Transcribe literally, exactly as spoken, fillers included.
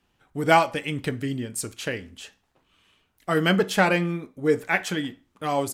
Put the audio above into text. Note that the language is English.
without the inconvenience of change. I remember chatting with, actually, I was